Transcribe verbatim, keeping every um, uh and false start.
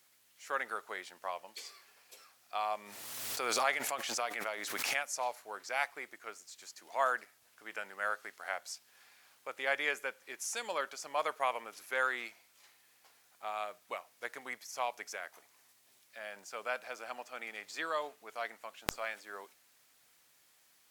Schrodinger equation problems. Um, so there's eigenfunctions, eigenvalues we can't solve for exactly because it's just too hard. It could be done numerically, perhaps. But the idea is that it's similar to some other problem that's very, uh, well, that can be solved exactly. And so that has a Hamiltonian H zero with eigenfunction psi n zero